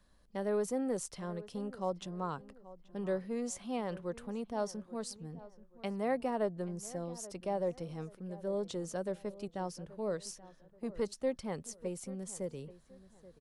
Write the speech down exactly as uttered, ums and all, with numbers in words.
Now there was in this town a king called Jamak, under whose hand were twenty thousand horsemen, and there gathered themselves together to him from the villages other fifty thousand horse, who pitched their tents facing the city.